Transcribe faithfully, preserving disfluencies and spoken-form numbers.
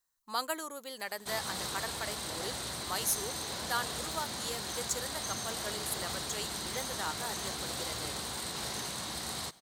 மங்களூருவில் நடந்த அந்த கடற்படை போரில் மைசூர் தான் உருவாக்கிய மிகச்சிறந்த கப்பல்களில் சிலவற்றை இழந்ததாக அறியப்படுகிறது.